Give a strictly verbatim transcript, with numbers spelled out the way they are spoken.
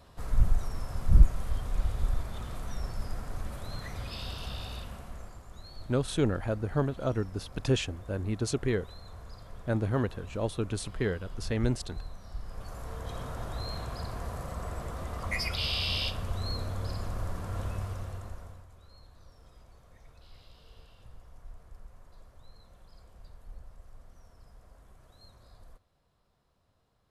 No sooner had the hermit uttered this petition than he disappeared, and the hermitage also disappeared at the same instant.